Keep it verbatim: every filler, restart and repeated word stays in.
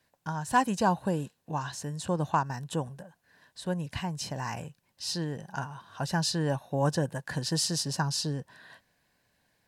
啊，撒迪教会哇，神说的话蛮重的，说你看起来是啊，好像是活着的，可是事实上是